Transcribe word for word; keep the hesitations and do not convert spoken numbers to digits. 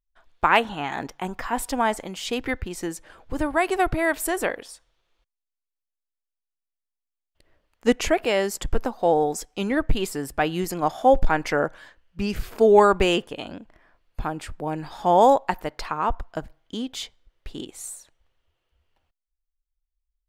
by hand and customize and shape your pieces with a regular pair of scissors. The trick is to put the holes in your pieces by using a hole puncher before baking. Punch one hole at the top of each piece.